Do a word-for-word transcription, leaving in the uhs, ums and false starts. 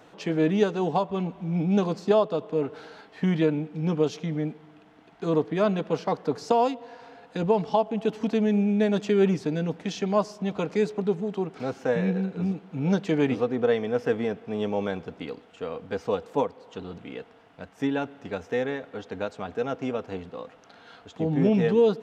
Qeveria dhe u hapën negociatat për hyrjen në Bashkimin Evropian, ne për shkak të kësaj e bëm hapin që të futemi ne në qeveri, se ne nuk kishim as një kërkesë për të futur në qeveri. Zoti Ibrahimi, nëse vjen në një moment të tillë që besohet fort që do të vihet, nga të cilat Tikastere është e gatshme alternativa të heqë dorë. Po mund duhet